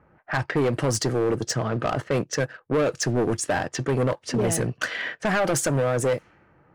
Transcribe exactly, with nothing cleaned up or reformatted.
happy and positive all of the time, but I think to work towards that, to bring an optimism. Yeah. So how do I summarise it?